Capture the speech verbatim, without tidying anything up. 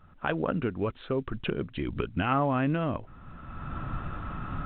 I wondered what so perturbed you, but now I know.